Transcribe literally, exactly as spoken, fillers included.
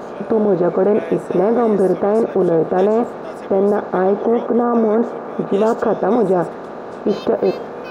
तूं म्हजे कडेन इतलें गंभीरतायेन उलयतालें तेन्ना आयकूंक ना म्हूण जिवाक खाता म्हज्या. इश्ट एक.